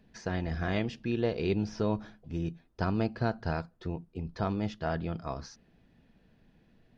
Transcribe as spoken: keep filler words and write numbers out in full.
seine Heimspiele ebenso wie Tammeka Tartu im Tamme-Stadion aus.